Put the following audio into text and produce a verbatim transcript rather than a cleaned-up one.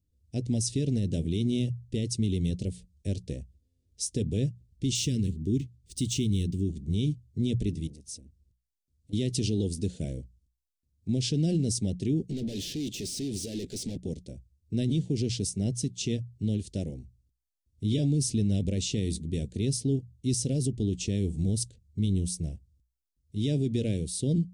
Атмосферное давление пять миллиметров эр тэ. С тэ бэ песчаных бурь в течение двух дней не предвидится. Я тяжело вздыхаю. Машинально смотрю на большие часы в зале космопорта. На них уже шестнадцать часов ноль два. Я мысленно обращаюсь к биокреслу и сразу получаю в мозг меню сна. Я выбираю сон